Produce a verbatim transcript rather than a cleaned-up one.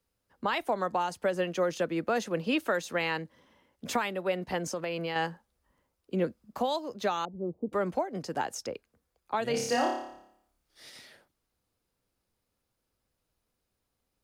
My former boss, President George W. Bush, when he first ran, trying to win Pennsylvania, you know, coal jobs were super important to that state. Are they still?